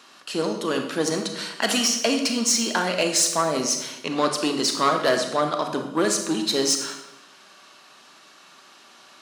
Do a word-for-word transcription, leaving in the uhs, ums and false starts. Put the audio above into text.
killed or imprisoned at least eighteen C I A spies in what's been described as one of the worst breaches